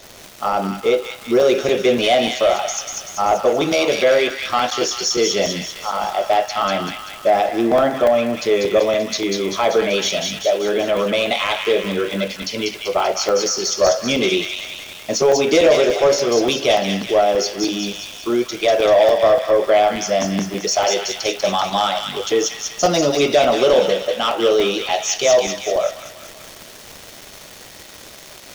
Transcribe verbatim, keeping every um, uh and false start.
um, it really could have been the end for us. Uh, but we made a very conscious decision uh, at that time that we weren't going to go into hibernation, that we were going to remain active and we were going to continue to provide services to our community. And so what we did over the course of a weekend was we threw together all of our programs and we decided to take them online, which is something that we had done a little bit, but not really at scale before.